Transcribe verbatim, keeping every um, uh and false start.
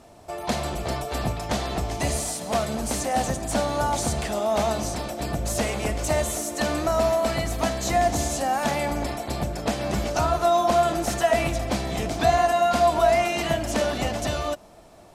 This one says it's a lost cause. Save your testimonies for church time. The other one state, you better wait until you do it.